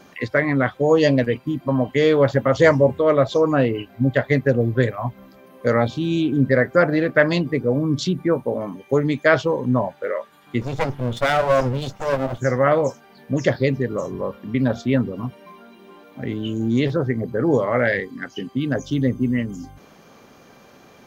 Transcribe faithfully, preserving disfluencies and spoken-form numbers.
están en La Joya, en Arequipa, Moquegua, se pasean por toda la zona y mucha gente los ve, ¿no? Pero así interactuar directamente con un sitio, como fue en mi caso, no, pero que sí se han cruzado, han visto, han observado, mucha gente lo, lo viene haciendo, ¿no? Y eso es en el Perú. Ahora en Argentina, Chile tienen